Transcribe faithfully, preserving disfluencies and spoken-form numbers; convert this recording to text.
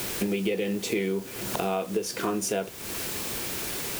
we get into uh, this concept